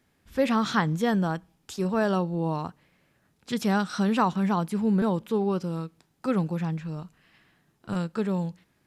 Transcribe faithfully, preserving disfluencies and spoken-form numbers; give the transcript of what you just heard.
非常罕见的体会了我之前很少很少几乎没有坐过的各种过山车，呃，各种